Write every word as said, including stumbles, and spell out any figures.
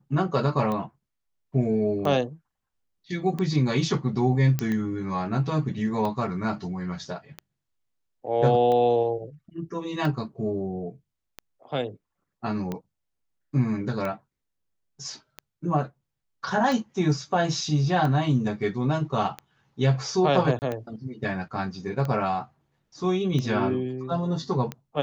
なんかだから、こう、はい。中国人が異色同源というのは、なんとなく理由がわかるなと思いました。だからおー。本当になんかこう、はい。あの、うん、だから、すまあ、辛いっていうスパイシーじゃないんだけど、なんか薬草をはい食べたはいはい。感じみたいな感じで、だから、そういう意味じゃ、ベトナムえー。の人が